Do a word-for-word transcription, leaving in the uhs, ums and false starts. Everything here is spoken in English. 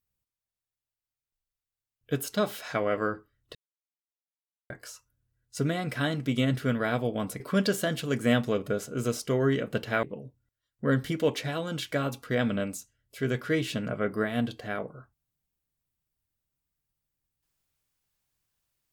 It's tough, however, to so mankind began to unravel once again. A quintessential example of this is the story of the Tower, wherein people challenged God's preeminence through the creation of a grand tower.